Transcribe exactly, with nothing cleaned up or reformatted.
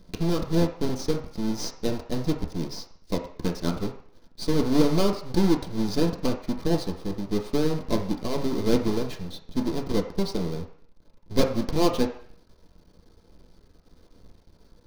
cannot have any sympathies and antipathies, thought Prince Andrew, so it will not do to resent my proposal for the reform of the army regulations to the Emperor personally, but the project